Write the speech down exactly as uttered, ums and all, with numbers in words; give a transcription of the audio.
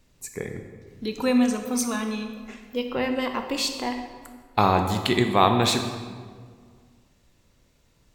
Děkujeme za pozvání. Děkujeme a pište. A díky i vám, naši